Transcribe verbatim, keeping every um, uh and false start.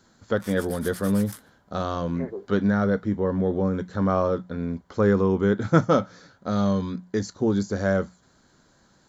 affecting everyone differently. Um, but now that people are more willing to come out and play a little bit, um, it's cool just to have